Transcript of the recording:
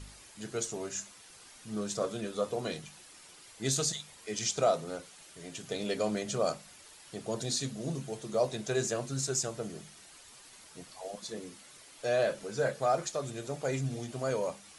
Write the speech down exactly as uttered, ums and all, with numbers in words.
de pessoas nos Estados Unidos atualmente. Isso assim, registrado, né? A gente tem legalmente lá. Enquanto em segundo, Portugal tem trezentos e sessenta mil. Então, assim, é, pois é, claro que os Estados Unidos é um país muito maior.